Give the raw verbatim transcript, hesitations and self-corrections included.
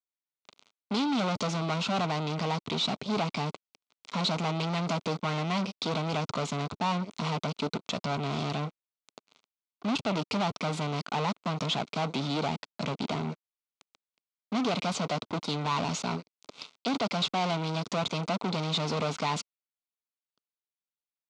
Mi mielőtt azonban sorra vennénk a legfrissebb híreket, ha esetleg még nem tették volna meg, kérem iratkozzanak fel a Hetek YouTube csatornájára. Most pedig következzenek a legfontosabb keddi hírek röviden. Megérkezhetett Putyin válasza. Érdekes fejlemények történtek ugyanis az orosz gáz